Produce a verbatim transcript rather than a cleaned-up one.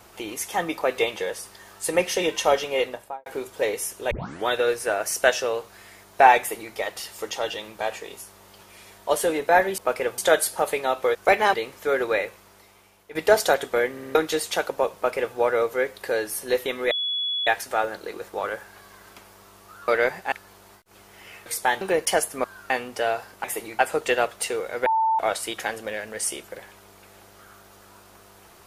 these can be quite dangerous. So make sure you're charging it in a fireproof place, like one of those uh, special bags that you get for charging batteries. Also, if your battery bucket starts puffing up or right now, throw it away. If it does start to burn, don't just chuck a bu bucket of water over it, because lithium reacts violently with water. Water and expand. I'm going to test the motor and uh, I've hooked it up to a R C transmitter and receiver.